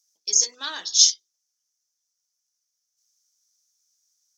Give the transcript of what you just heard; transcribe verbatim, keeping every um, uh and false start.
is in March.